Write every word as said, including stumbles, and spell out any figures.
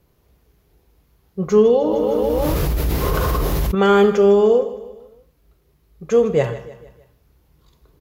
Dru, Mandro, Drumbia.